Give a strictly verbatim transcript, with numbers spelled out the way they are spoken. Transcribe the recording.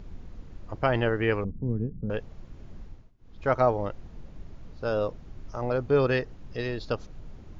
I'll probably never be able to afford it, but it's the truck I want. So I'm gonna build it. It is the